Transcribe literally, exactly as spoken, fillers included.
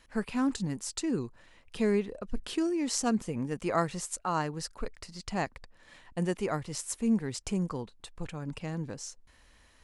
Her countenance, too, carried a peculiar something that the artist's eye was quick to detect, and that the artist's fingers tingled to put on canvas.